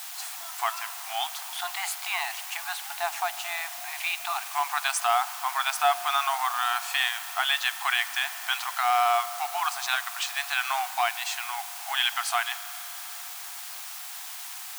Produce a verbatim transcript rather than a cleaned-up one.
Foarte mult. Sunteți tineri, ce veți putea face pe viitor? Vom protesta, vom protesta până nu vor fi alegeri corecte, pentru ca poporul să înțeleagă că președintele nu bani și nu unele persoane.